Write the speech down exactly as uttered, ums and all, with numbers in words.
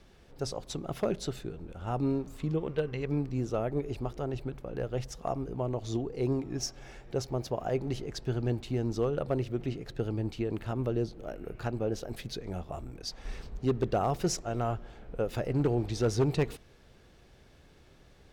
das auch zum Erfolg zu führen. Wir haben viele Unternehmen, die sagen, ich mache da nicht mit, weil der Rechtsrahmen immer noch so eng ist, dass man zwar eigentlich experimentieren soll, aber nicht wirklich experimentieren kann, weil, es, kann, weil es ein viel zu enger Rahmen ist. Hier bedarf es einer äh, Veränderung dieser Syntax.